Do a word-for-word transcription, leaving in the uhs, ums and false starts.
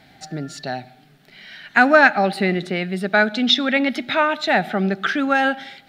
Westminster. Our alternative is about ensuring a departure from the cruel